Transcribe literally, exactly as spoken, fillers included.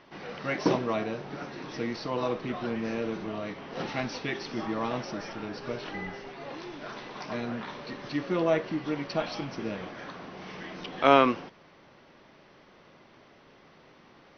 great songwriter, so you saw a lot of people in there that were like transfixed with your answers to those questions. And do, do you feel like you've really touched them today? Um,